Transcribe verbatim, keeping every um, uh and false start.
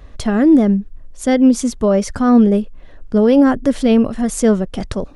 "Turn them," said Missus Boyce calmly, blowing out the flame of her silver kettle.